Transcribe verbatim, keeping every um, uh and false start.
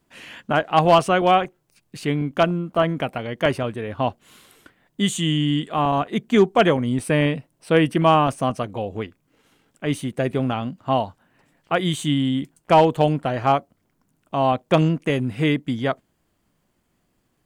来，阿华师，我先简单甲大家介绍一下吼。伊是啊一九八六年生，所以即马三十五岁。啊，伊是台中人吼。啊，伊是交通大学啊光电系毕业。